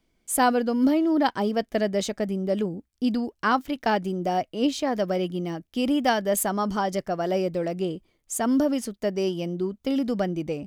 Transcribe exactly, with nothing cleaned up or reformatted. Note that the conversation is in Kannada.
ಸಾವಿರದ ಒಂಬೈನೂರ ಐವತ್ತರ ದಶಕದಿಂದಲೂ ಇದು ಆಫ್ರಿಕಾದಿಂದ ಏಷ್ಯಾದವರೆಗಿನ ಕಿರಿದಾದ ಸಮಭಾಜಕ ವಲಯದೊಳಗೆ ಸಂಭವಿಸುತ್ತದೆ ಎಂದು ತಿಳಿದುಬಂದಿದೆ.